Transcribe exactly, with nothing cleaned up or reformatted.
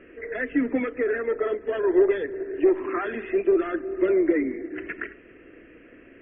ऐसी हुकूमत के रहम करम पर हो गए जो खालिस हिंदू राज बन गई।